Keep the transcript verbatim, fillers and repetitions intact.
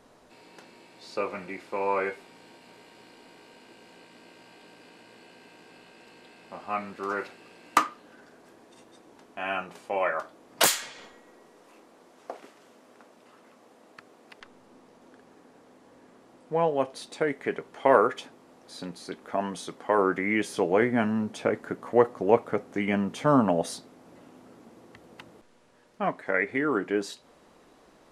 seventy-five, a hundred, and fire. Well, let's take it apart, since it comes apart easily, and take a quick look at the internals. Okay, here it is.